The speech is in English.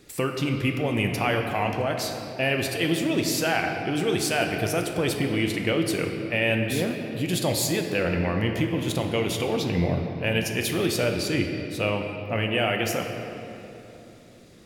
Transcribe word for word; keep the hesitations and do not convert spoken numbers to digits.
thirteen people in the entire complex, and it was it was really sad. It was really sad because that's a place people used to go to, and yeah. you just don't see it there anymore. I mean, people just don't go to stores anymore, and it's it's really sad to see. So, I mean, yeah, I guess that